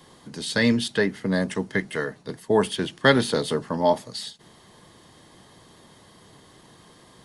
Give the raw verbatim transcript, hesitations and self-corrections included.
with the same state financial picture that forced his predecessor from office.